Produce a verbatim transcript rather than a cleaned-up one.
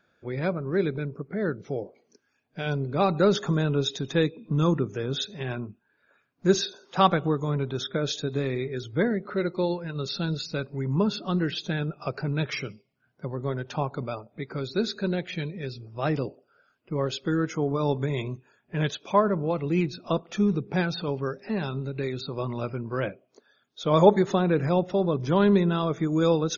we haven't really been prepared for. And God does command us to take note of this, and this topic we're going to discuss today is very critical in the sense that we must understand a connection that we're going to talk about, because this connection is vital to our spiritual well-being, and it's part of what leads up to the Passover and the days of unleavened bread. So I hope you find it helpful. Well, join me now, if you will. Let's